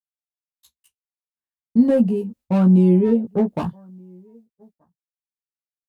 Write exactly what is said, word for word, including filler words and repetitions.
Nne gị ọ na-ere ụkwa?